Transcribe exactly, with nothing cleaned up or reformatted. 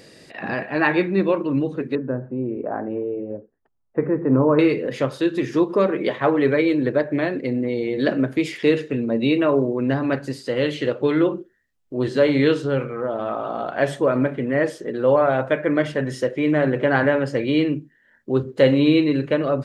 انا عاجبني برضو المخرج جدا فيه يعني. فكرة إن هو إيه شخصية الجوكر يحاول يبين لباتمان إن لأ مفيش خير في المدينة وإنها ما تستاهلش ده كله. وإزاي يظهر آه، أسوأ ما في الناس، اللي هو فاكر مشهد السفينة اللي كان عليها مساجين والتانيين اللي كانوا